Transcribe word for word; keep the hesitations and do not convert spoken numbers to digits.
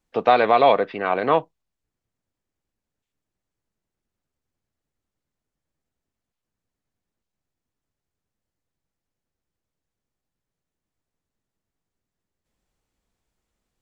totale valore finale, no?